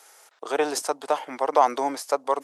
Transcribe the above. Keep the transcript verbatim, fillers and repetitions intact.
غير الاستاد بتاعهم برضه عندهم استاد برضه